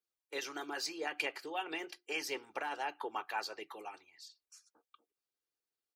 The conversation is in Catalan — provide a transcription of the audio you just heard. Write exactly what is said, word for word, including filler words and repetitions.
és una masia que actualment és emprada com a casa de colònies.